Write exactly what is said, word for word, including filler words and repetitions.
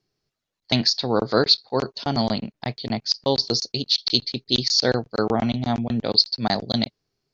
Thanks to reverse port tunneling, I can expose this H T T P server running on Windows to my Linux.